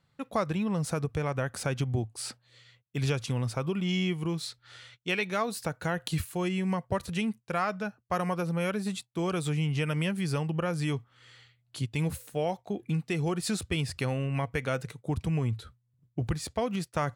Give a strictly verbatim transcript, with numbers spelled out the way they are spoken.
o quadrinho lançado pela Dark Side Books. Eles já tinham lançado livros, e é legal destacar que foi uma porta de entrada para uma das maiores editoras hoje em dia, na minha visão, do Brasil, que tem o foco em terror e suspense, que é uma pegada que eu curto muito. O principal destaque